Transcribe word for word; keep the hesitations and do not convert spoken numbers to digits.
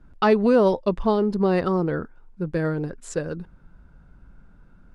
"I will, upon my honor," the baronet said.